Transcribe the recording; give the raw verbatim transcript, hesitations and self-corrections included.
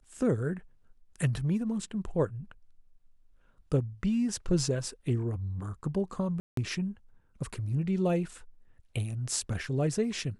Third, and to me the most important, the bees possess a remarkable combination of community life and specialization.